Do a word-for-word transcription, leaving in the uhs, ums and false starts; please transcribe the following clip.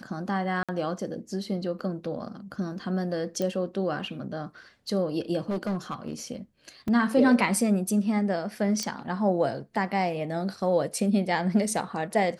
可能大家了解的资讯就更多了，可能他们的接受度啊什么的就也也会更好一些。那非常感谢你今天的分享，然后我大概也能和我亲戚家那个小孩再